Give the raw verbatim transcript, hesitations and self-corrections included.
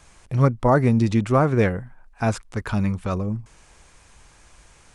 "And what bargain did you drive there?" asked the cunning fellow.